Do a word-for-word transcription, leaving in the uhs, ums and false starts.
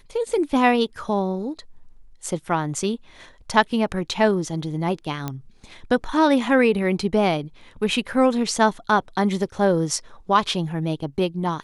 "'Tisn't very cold," said Phronsie, tucking up her toes under the nightgown. But Polly hurried her into bed, where she curled herself up under the clothes, watching her make a big knot.